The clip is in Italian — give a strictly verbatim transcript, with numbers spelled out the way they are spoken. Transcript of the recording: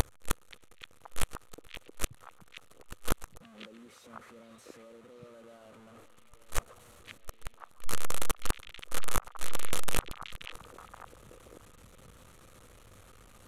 Ah, bellissima Firenze, vorrei proprio vederla.